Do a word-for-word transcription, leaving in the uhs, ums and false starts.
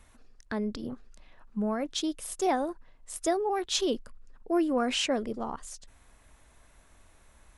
Undie. More cheek still, still more cheek, or you are surely lost.